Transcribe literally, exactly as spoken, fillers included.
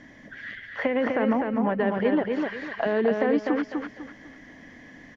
Très récemment, au mois d'avril, euh, le service sous